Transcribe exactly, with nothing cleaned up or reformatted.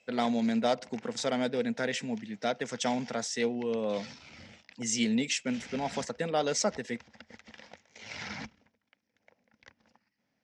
la un moment dat, cu profesoara mea de orientare și mobilitate, făcea un traseu uh, zilnic și pentru că nu a fost atent, l-a lăsat efectiv.